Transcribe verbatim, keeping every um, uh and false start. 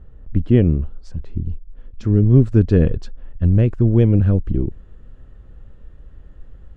"Begin," said he, "to remove the dead, and make the women help you."